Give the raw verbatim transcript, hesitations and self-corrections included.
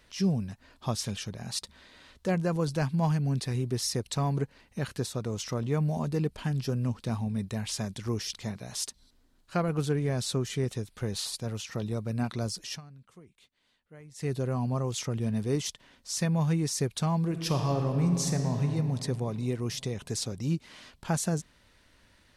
جون حاصل شده است. در دوازده ماه منتهی به سپتامبر اقتصاد استرالیا معادل پنج و نه دهم درصد رشد کرده است. خبرگزاری اسوسییتد پرس در استرالیا به نقل از شان کریک رئیس اداره آمار استرالیا نوشت سه ماهه سپتامبر چهارمین سه ماهه متوالی رشد اقتصادی پس از